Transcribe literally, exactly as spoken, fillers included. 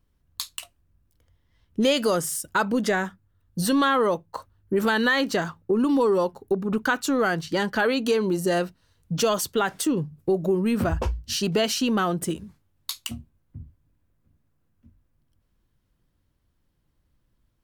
Lagos, Abuja, Zuma Rock, River Niger, Olumo Rock, Obudukatu Ranch, Yankari Game Reserve, Jos Plateau, Ogun River, Shibeshi Mountain.